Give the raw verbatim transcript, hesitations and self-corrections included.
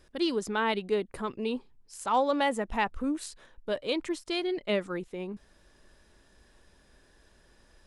But he was mighty good company, solemn as a papoose, but interested in everything.